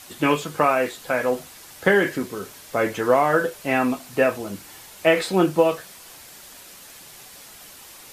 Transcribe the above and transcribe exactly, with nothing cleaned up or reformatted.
is No Surprise, titled Paratrooper by Gerard M. Devlin. Excellent book.